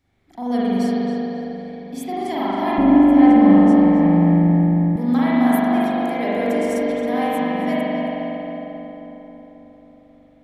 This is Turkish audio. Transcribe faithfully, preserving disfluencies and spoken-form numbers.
Olabilir. İşte bu cevaplar benim ihtiyacım olan şeyler. Bunlar baskın ekibini röportaj için ikna etmemi ve